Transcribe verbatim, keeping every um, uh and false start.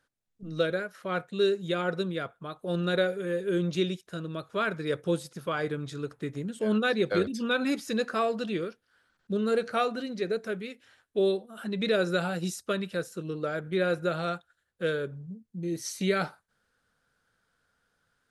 lara farklı yardım yapmak, onlara e, öncelik tanımak vardır ya, pozitif ayrımcılık dediğimiz. Onlar Evet, yapıyordu. evet. Bunların hepsini kaldırıyor. Bunları kaldırınca da tabii o hani biraz daha Hispanik asıllılar, biraz daha e, bir siyah